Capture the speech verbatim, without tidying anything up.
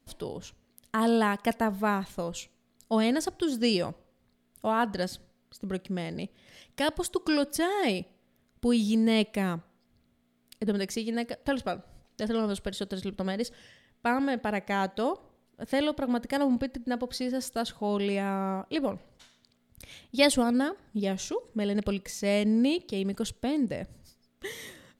αυτούς. Αλλά κατά βάθος, ο ένας από τους δύο, ο άντρας στην προκειμένη, κάπως του κλωτσάει που η γυναίκα... Εν τω μεταξύ η γυναίκα... Τέλος πάντων, δεν θέλω να δώσω περισσότερες λεπτομέρειες. Πάμε παρακάτω. Θέλω πραγματικά να μου πείτε την άποψή σας στα σχόλια. Λοιπόν, γεια σου Άννα, γεια σου. Με λένε πολύ ξένη και είμαι είκοσι πέντε.